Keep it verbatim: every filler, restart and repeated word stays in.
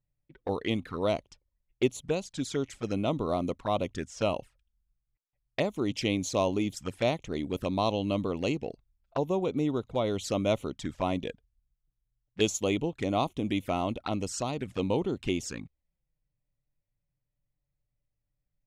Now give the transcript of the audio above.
or incorrect, it's best to search for the number on the product itself. Every chainsaw leaves the factory with a model number label, although it may require some effort to find it. This label can often be found on the side of the motor casing.